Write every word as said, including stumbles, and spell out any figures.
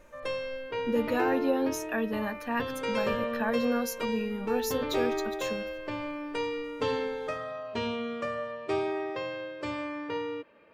The Guardians are then attacked by the Cardinals of the Universal Church of Truth.